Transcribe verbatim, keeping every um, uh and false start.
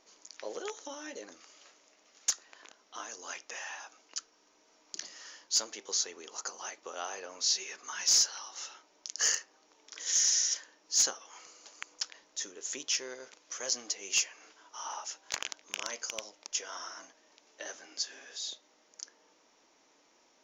A little fight in him. I like that. Some people say we look alike, but I don't see it myself. So, to the feature presentation of Michael John Evanses.